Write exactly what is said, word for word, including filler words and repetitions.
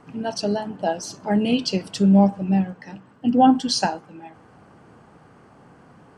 Natalanthus are native to North America and one to South America.